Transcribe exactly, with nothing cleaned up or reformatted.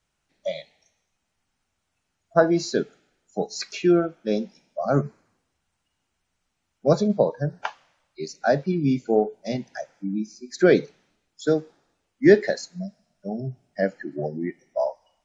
and private server for secure LAN environment. Most important is I P v four and I P v six rating, so your customer don't have to worry about